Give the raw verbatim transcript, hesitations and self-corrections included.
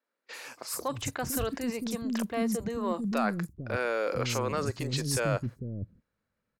З хлопчика-сироти, з яким трапляється диво. Так, е, що вона закінчиться